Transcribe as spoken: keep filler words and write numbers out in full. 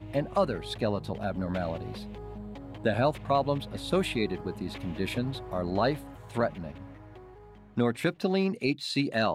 and other skeletal abnormalities. The health problems associated with these conditions are life-threatening. Nortriptyline H C L